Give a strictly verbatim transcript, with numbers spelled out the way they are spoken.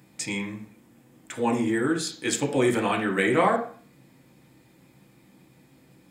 fifteen, twenty years? Is football even on your radar?